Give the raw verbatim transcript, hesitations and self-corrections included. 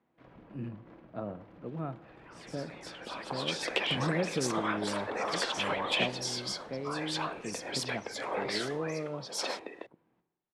Ừm, ờ, đúng ha. Thế thế thế thì, ờ, ờ, trong cái tiệc sinh nhật của